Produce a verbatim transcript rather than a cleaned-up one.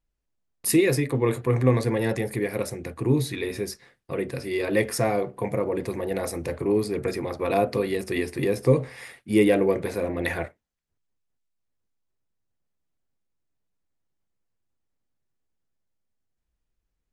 Sí, así como por ej- por ejemplo, no sé, mañana tienes que viajar a Santa Cruz y le dices ahorita, sí, Alexa, compra boletos mañana a Santa Cruz del precio más barato y esto y esto y esto, y ella lo va a empezar a manejar.